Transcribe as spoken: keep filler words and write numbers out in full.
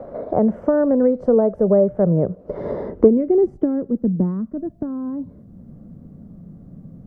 and firm and reach the legs away from you. Then you're going to start with the back of the thigh